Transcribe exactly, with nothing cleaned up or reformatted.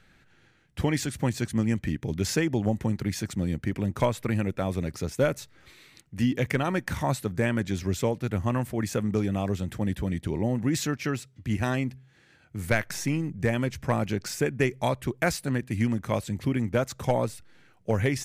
twenty-six point six million people, disabled one point three six million people, and cost three hundred thousand excess deaths. The economic cost of damages resulted in one hundred forty-seven billion dollars in twenty twenty-two alone. Researchers behind vaccine damage projects said they ought to estimate the human costs, including deaths caused or haste